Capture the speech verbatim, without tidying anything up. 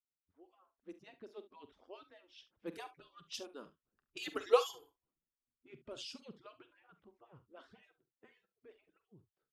ותהיה כזאת בעוד חודש וגם בעוד שנה. אם לא, היא פשוט לא בניה טובה. לכן אין בהילות.